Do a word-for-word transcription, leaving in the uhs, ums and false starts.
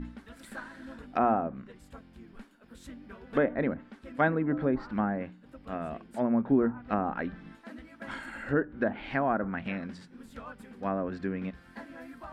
Um, but anyway, finally replaced my uh, all-in-one cooler. Uh, I hurt the hell out of my hands while I was doing it.